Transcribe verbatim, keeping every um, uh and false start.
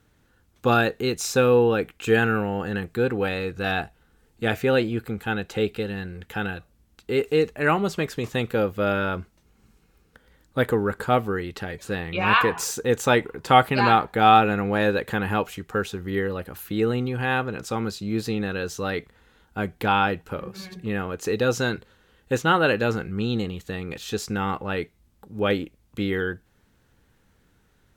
but it's so like general in a good way that, yeah, I feel like you can kind of take it and kind of, it, it, it almost makes me think of, uh, like a recovery type thing. Yeah. Like it's, it's like talking yeah. about God in a way that kind of helps you persevere, like a feeling you have. And it's almost using it as like a guidepost, mm-hmm. you know, it's, it doesn't, it's not that it doesn't mean anything. It's just not like white beard,